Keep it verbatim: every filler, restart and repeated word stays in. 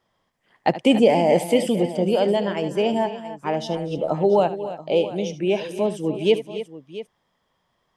ابتدي اسسه بالطريقه اللي انا عايزاها علشان يبقى هو آه، مش بيحفظ وبيفهم